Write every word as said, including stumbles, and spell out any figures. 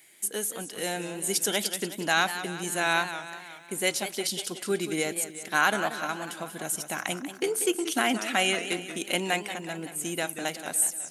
ist und ähm, sich zurechtfinden darf in dieser gesellschaftlichen Struktur, die wir jetzt gerade noch haben, und hoffe, dass sich da einen winzigen kleinen Teil irgendwie ändern kann, damit sie da vielleicht was